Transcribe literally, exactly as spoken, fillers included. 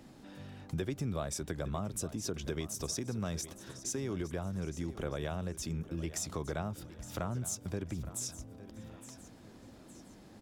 devetindvajsetega marca tisoč devetsto sedemnajst se je v Ljubljani rodil prevajalec in leksikograf Franc Verbinc.